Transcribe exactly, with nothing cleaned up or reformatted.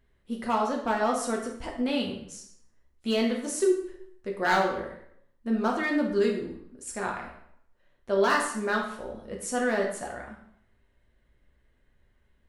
He calls it by all sorts of pet names. The end of the soup, the growler, the mother in the blue, the sky, the last mouthful, et cetera, et cetera.